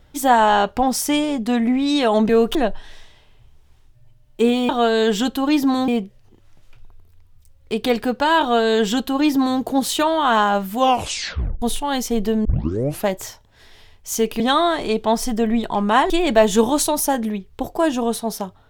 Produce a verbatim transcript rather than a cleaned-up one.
à penser de lui en biocal et euh, j'autorise mon et, et quelque part euh, j'autorise mon conscient à voir conscient essaye de me en fait c'est que bien et penser de lui en mal et bah je ressens ça de lui. Pourquoi je ressens ça?